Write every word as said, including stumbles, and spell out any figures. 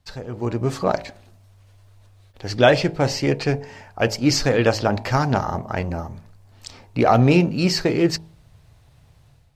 Israel wurde befreit. Das Gleiche passierte, als Israel das Land Kanaan einnahm. Die Armeen Israels